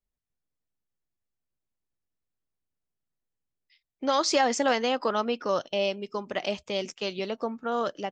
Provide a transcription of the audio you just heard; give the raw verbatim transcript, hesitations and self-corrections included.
No, sí, a veces lo venden económico. Eh, mi compra, este, el que yo le compro la